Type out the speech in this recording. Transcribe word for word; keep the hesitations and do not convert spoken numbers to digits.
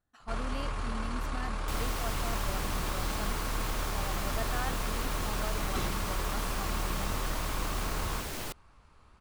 हरूले इनिङ्समा धेरैपल्ट बलिङ गर्छन् तर लगातार दुई ओभर बलिङ गर्न सक्दैनन्।